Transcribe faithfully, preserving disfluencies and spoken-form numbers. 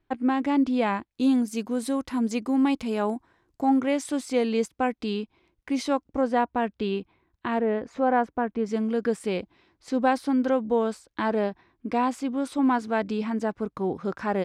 महात्मा गान्धीआ इं जिगुजौ थामजिगु मायथाइयाव कंग्रेस स'शियेलिस्ट पार्टी, कृषक प्रजा पार्टी आरो स्वराज पार्टीजों लोगोसे सुभाष चन्द्र ब'स आरो गासिबो समाजवादी हान्जाफोरखौ होखारो।